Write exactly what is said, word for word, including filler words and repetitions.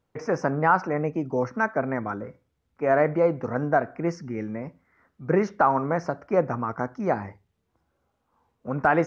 से संन्यास लेने की घोषणा करने वाले कैरेबियाई धुरंधर क्रिस गेल ने ब्रिजटाउन में शतकीय धमाका किया है। उनतालीस